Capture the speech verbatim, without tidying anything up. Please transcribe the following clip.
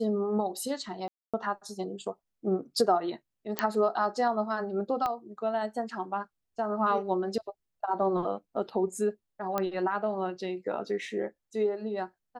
某些产业，他之前就说嗯制导业，因为他说啊这样的话你们多到谷歌来建厂吧，这样的话我们就拉动了呃投资，然后也拉动了这个就是就业率啊。